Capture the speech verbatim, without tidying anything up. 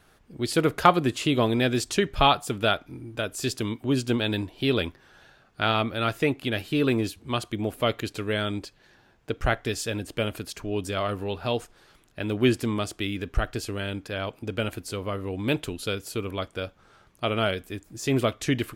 We sort of covered the Qigong, and now there's two parts of that that system: wisdom and then healing. Um, and I think you know healing is must be more focused around the practice and its benefits towards our overall health, and the wisdom must be the practice around our the benefits of overall mental. So it's sort of like the I don't know. It, it seems like two different